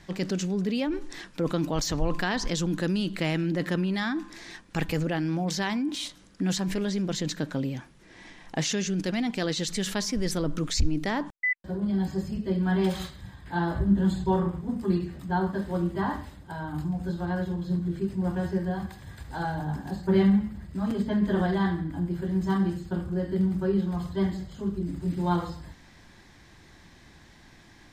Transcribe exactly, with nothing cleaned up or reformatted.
El que tots voldríem, però que en qualsevol cas és un camí que hem de caminar perquè durant molts anys no s'han fet les inversions que calia. Això juntament en què la gestió es faci des de la proximitat. Catalunya necessita i mereix eh, un transport públic d'alta qualitat. Eh, moltes vegades ho exemplifico amb la frase de eh, esperem, no? I estem treballant en diferents àmbits per poder tenir un país on els trens surtin puntuals